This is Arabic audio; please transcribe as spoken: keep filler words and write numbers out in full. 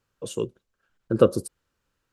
اقصد انت